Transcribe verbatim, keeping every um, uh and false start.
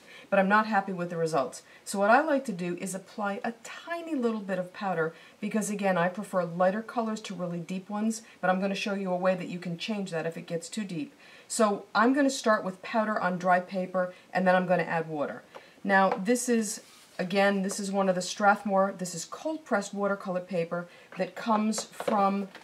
but I'm not happy with the results. So what I like to do is apply a tiny little bit of powder, because again, I prefer lighter colors to really deep ones, but I'm going to show you a way that you can change that if it gets too deep. So I'm going to start with powder on dry paper, and then I'm going to add water. Now this is, again, this is one of the Strathmore, this is cold pressed watercolor paper that comes from